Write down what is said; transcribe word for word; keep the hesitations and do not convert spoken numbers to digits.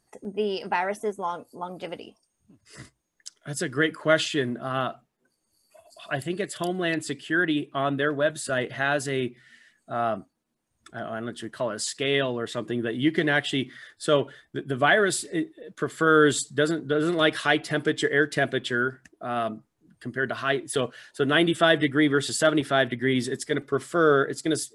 the virus's long longevity? That's a great question. Uh, I think it's Homeland Security on their website has a, um, I don't know what you would call it, a scale or something that you can actually, so the, the virus prefers, doesn't, doesn't like high temperature, air temperature um, compared to high. So, so ninety-five degree versus seventy-five degrees, it's going to prefer, it's going to